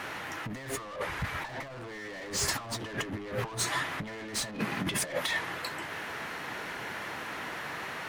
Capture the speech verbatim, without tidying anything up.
Therefore, acalvaria is considered to be a post-neurulation defect.